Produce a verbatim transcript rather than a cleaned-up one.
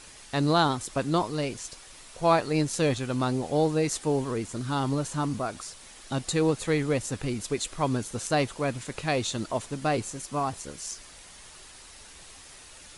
and last but not least, quietly inserted among all these fooleries and harmless humbugs, are two or three recipes which promise the safe gratification of the basest vices.